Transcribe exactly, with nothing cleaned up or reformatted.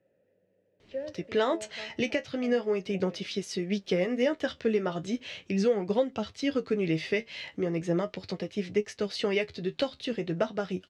Des plaintes, les quatre mineurs ont été identifiés ce week-end et interpellés mardi. Ils ont en grande partie reconnu les faits, mis en examen pour tentative d'extorsion et actes de torture et de barbarie